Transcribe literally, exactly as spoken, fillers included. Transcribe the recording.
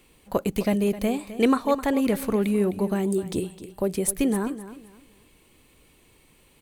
ko itiganite ni mahotanĩire bũrũri ũyũ ngoga nyingĩ. Conjestina